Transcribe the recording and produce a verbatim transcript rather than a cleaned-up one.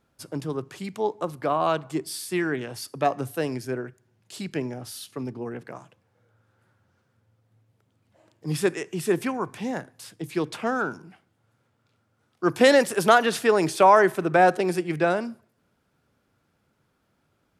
until the people of God get serious about the things that are keeping us from the glory of God. And he said, he said, if you'll repent, if you'll turn. Repentance is not just feeling sorry for the bad things that you've done.